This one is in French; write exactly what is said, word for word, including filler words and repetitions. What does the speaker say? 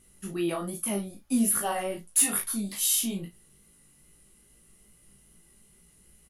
joué en Italie, Israël, Turquie, Chine.